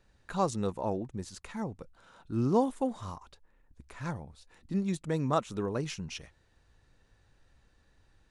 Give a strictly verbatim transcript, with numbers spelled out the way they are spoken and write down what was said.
cousin of old Missus Carroll, but lawful heart, the Carrolls didn't used to make much of the relationship.